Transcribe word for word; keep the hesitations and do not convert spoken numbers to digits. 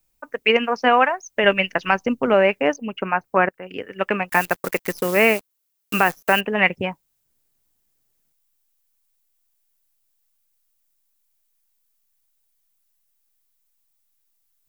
te piden doce horas, pero mientras más tiempo lo dejes, mucho más fuerte. Y es lo que me encanta porque te sube bastante la energía.